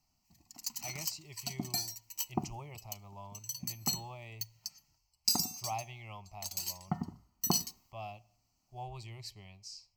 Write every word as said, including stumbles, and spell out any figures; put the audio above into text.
I guess if you enjoy your time alone and enjoy driving your own path alone, but what was your experience?